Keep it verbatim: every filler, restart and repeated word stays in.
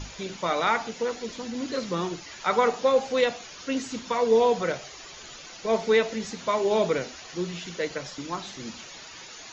que falar que foi a produção de muitas mãos. Agora, qual foi a principal obra? Qual foi a principal obra do distrito da Itacima? O açude.